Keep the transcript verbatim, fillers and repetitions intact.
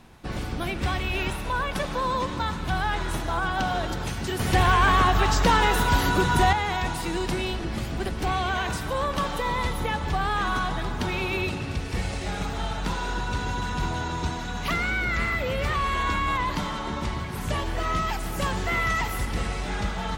My body is smart to move, my heart is smart. Just average daughters who dare to dream with a punch full of dance, they're wild and free. Hey, yeah. So fast, so fast.